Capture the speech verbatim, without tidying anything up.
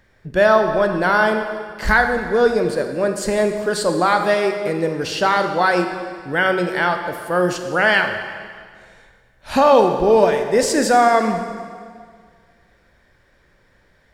Bell, one nine. Kyren Williams at one ten. Chris Olave, and then Rachaad White rounding out the first round. Oh boy, this is um